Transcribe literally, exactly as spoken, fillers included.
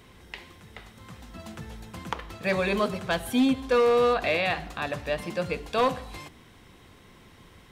Revolvemos despacito eh, a los pedacitos de toc.